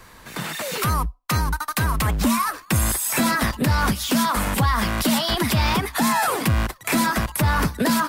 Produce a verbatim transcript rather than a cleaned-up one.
너